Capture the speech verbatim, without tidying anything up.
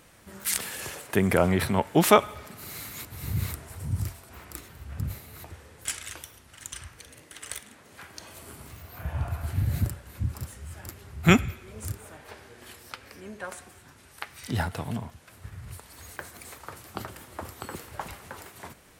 Dann gehe ich noch rauf. Hm? Nimm das auf. Ja, da noch.